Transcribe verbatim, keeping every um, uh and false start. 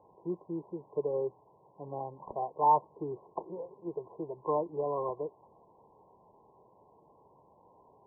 two pieces today, and then that last piece, you can see the bright yellow of it.